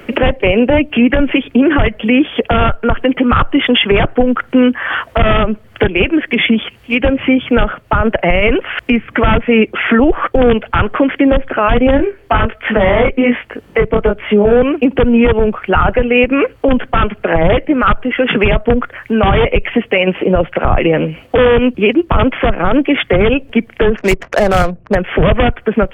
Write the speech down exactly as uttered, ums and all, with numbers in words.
Die drei Bände gliedern sich inhaltlich äh, nach den thematischen Schwerpunkten äh, der Lebensgeschichte, gliedern sich nach Band eins ist quasi Flucht und Ankunft in Australien, Band zwei ist Deportation, Internierung, Lagerleben und Band drei, thematischer Schwerpunkt, neue Existenz in Australien. Und jeden Band vorangestellt gibt es mit einer, einem Vorwort, das